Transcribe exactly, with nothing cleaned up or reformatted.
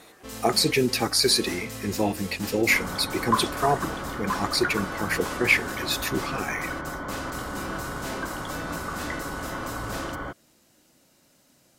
Oxygen toxicity involving convulsions becomes a problem when oxygen partial pressure is too high.